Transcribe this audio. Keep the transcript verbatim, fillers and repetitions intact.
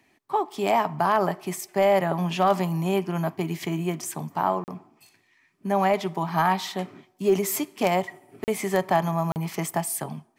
Qual que é a bala que espera um jovem negro na periferia de São Paulo? Não é de borracha e ele sequer precisa estar numa manifestação.